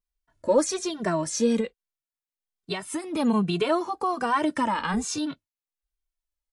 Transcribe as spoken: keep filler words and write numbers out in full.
講師陣が教える。休んでもビデオ歩行があるから安心。